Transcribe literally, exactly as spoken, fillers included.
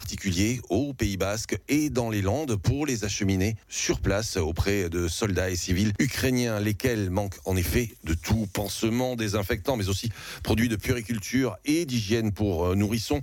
particulier au Pays Basque et dans les Landes pour les acheminer sur place auprès de soldats et civils ukrainiens, lesquels manquent en effet de tout, pansements, désinfectants, mais aussi produits de puériculture et d'hygiène pour nourrissons.